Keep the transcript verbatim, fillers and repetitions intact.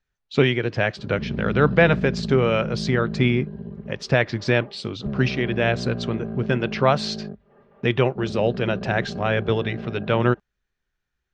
So you get a tax deduction there. There are benefits to a, a C R T. It's tax exempt, so it's appreciated assets when the, within the trust. They don't result in a tax liability for the donor.